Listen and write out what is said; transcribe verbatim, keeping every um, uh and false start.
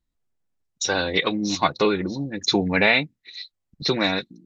Trời, ông hỏi tôi đúng là chùm rồi đấy. Nói chung là